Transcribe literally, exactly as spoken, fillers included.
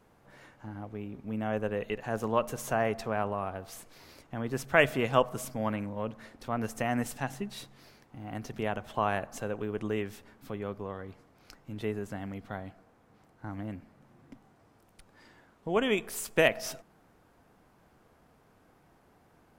Uh, we, we know that it, it has a lot to say to our lives. And we just pray for your help this morning, Lord, to understand this passage and to be able to apply it so that we would live for your glory. In Jesus' name we pray. Amen. Well, what do we expect